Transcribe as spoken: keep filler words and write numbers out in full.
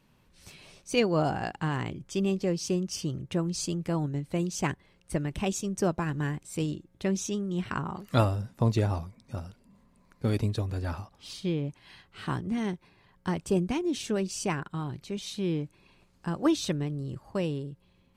所以我呃今天就先请中兴跟我们分享怎么开心做爸妈。所以中兴你好。呃凤姐好，呃各位听众大家好。是，好，那呃简单的说一下啊、呃，就是呃为什么你会